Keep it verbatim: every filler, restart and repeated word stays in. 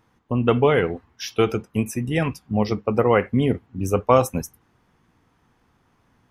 Он добавил, что этот инцидент может подорвать мир, безопасность.